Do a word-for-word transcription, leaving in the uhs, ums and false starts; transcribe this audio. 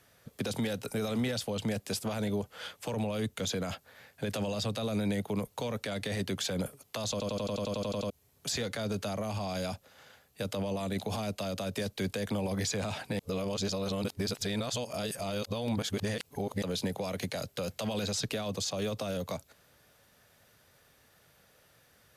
pitäisi miettiä, niin mies voisi miettiä sitä vähän niin kuin Formula ykkösinä. Eli tavallaan se on tällainen niin kuin korkean kehityksen taso, siellä käytetään rahaa ja, ja tavallaan niin kuin haetaan jotain tiettyjä teknologisia, niin voisi sanoa, että siinä on niin kuin arkikäyttöä. Tavallisessakin autossa on jotain, joka